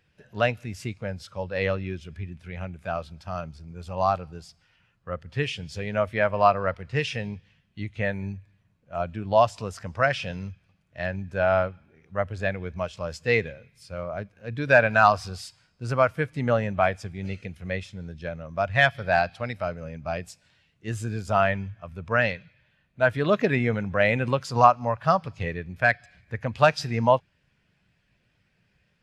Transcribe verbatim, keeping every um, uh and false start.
lengthy sequence called A L Us repeated three hundred thousand times, and there's a lot of this repetition. So, you know, if you have a lot of repetition, you can uh, do lossless compression and uh, represent it with much less data. So I, I do that analysis. There's about fifty million bytes of unique information in the genome. About half of that, twenty-five million bytes, is the design of the brain. Now, if you look at a human brain, it looks a lot more complicated. In fact, the complexity multiplies.